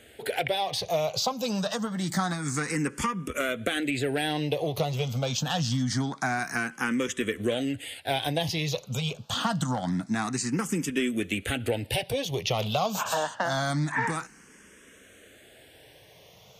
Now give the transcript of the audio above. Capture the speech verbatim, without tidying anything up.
About uh, something that everybody kind of uh, in the pub uh, bandies around, all kinds of information as usual, uh, uh, and most of it wrong, uh, and that is the Padron. Now, this is nothing to do with the Padron peppers, which I love, um, but...